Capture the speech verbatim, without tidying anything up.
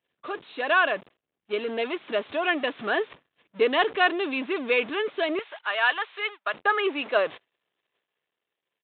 کھوت شرارت ییٚلہ نٔوس ریسٹورینٹس منٛز ڈنر کرنہٕ وز ویٹرن سٲنس عیالس سۭتۍ بدتمیزی کٔر۔